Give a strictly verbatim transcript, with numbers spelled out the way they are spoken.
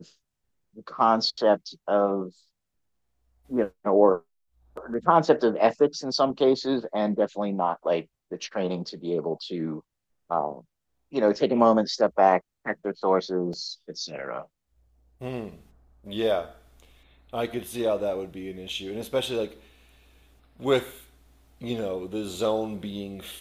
the concept of, you know, or the concept of ethics in some cases, and definitely not like the training to be able to, uh, you know, take a moment, step back, check their sources, et cetera. Hmm. Yeah, I could see how that would be an issue, and especially like with, you know, the zone being